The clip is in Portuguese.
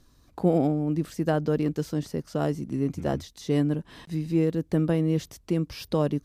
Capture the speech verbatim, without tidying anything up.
com diversidade de orientações sexuais e de identidades de género, viver também neste tempo histórico